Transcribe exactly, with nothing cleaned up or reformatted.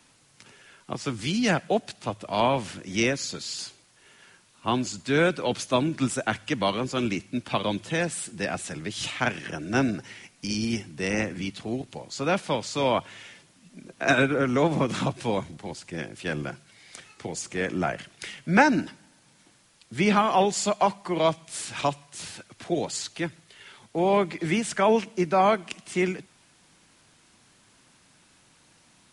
Altså, vi er opptatt av Jesus. Hans død og oppstandelse er ikke bare en sånn liten parentes, det er selve kjernen i det vi tror på. Så derfor så er det lov å dra på påskefjellet, påskeleir. Men vi har altså akkurat hatt påske, og vi skal i dag til